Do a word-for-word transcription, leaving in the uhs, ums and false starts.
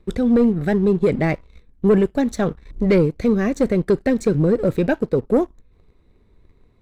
thông minh, văn minh hiện đại, nguồn lực quan trọng để Thanh Hóa trở thành cực tăng trưởng mới ở phía Bắc của Tổ quốc.